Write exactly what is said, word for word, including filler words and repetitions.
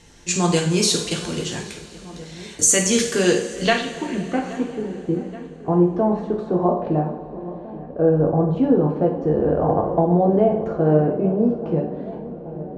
jugement dernier sur Pierre-Paul et Jacques. C'est-à-dire que là, je trouve une telle sécurité en étant sur ce roc-là, euh, en Dieu en fait, euh, en, en mon être euh, unique.